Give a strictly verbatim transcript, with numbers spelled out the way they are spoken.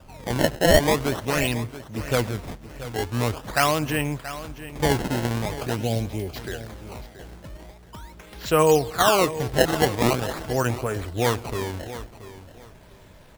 And that's why I love this game, because it's the most challenging postseason you're going to experience. So, how a competitive run at Sporting Clays works is,